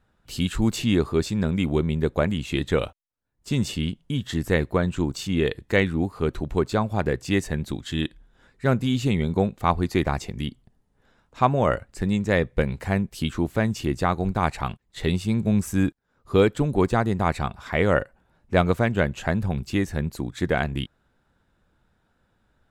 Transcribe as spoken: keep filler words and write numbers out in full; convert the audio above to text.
提出企业核心能力闻名的管理学者，近期一直在关注企业该如何突破僵化的阶层组织，让第一线员工发挥最大潜力。哈默尔曾经在本刊提出番茄加工大厂晨星公司和中国家电大厂海尔两个翻转传统阶层组织的案例。